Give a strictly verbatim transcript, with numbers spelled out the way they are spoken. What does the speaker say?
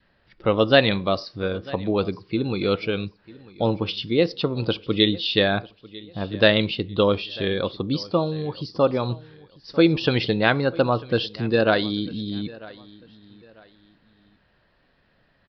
wprowadzeniem was w fabułę tego filmu i o czym on właściwie jest. Chciałbym też podzielić się, wydaje mi się, dość osobistą historią, swoimi przemyśleniami na temat też Tindera i, i